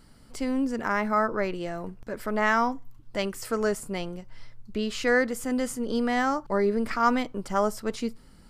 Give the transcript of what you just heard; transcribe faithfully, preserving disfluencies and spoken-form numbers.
iTunes and iHeartRadio. But for now, thanks for listening. Be sure to send us an email or even comment and tell us what you think.